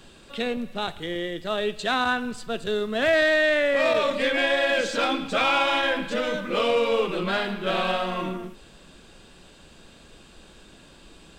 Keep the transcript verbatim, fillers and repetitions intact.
Kentucky toy chance for to me. Oh, give me some time to blow the man down.